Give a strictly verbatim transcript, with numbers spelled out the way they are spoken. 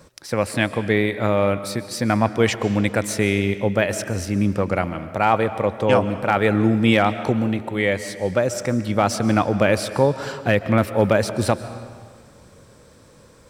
si vlastně jakoby, uh, si, si namapuješ komunikaci O B S s jiným programem. Právě proto jo. mi právě Lumia komunikuje s OBSkem, dívá se mi na O B S ko a jakmile v O B S ku zap...